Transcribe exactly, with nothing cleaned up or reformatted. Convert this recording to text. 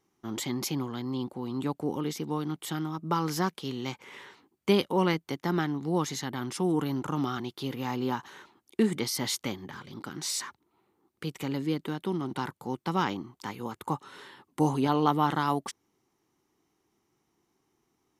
On sen sinulle niin kuin joku olisi voinut sanoa Balzacille. Te olette tämän vuosisadan suurin romaanikirjailija yhdessä Stendhalin kanssa. Pitkälle vietyä tunnon tarkkuutta vain, tajuatko, pohjalla varauks.